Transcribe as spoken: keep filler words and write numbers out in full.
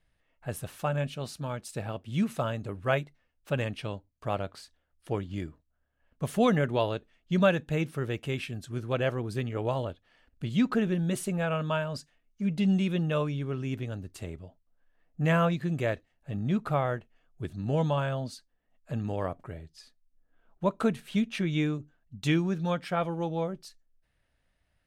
has the financial smarts to help you find the right financial products for you. Before NerdWallet, you might have paid for vacations with whatever was in your wallet, but you could have been missing out on miles you didn't even know you were leaving on the table. Now you can get a new card with more miles and more upgrades. What could future you do with more travel rewards?